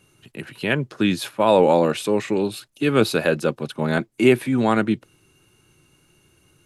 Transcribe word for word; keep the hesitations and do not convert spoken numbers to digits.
If you can, please follow all our socials. Give us a heads up what's going on. If you want to be